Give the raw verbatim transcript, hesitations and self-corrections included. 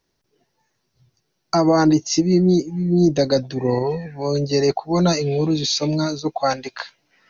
Abanditsi b'imyidagaduro bongeye kubona inkuru zisomwa zo kwandika